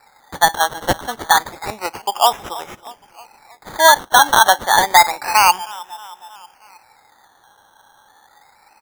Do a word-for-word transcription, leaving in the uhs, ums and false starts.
Also fünfundzwanzig in Würzburg auszurüsten. Bevor es dann aber zur Anleitung kam,